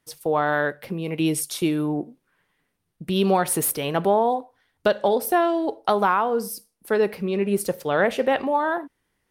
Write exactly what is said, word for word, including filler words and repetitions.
for communities to be more sustainable, but also allows for the communities to flourish a bit more.